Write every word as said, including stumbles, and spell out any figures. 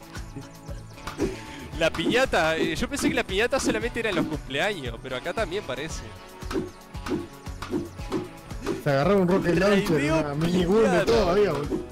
La piñata, yo pensé que la piñata solamente era en los cumpleaños, pero acá también parece. Se agarraron un rocket launcher, una minigul de todo, había, boludo.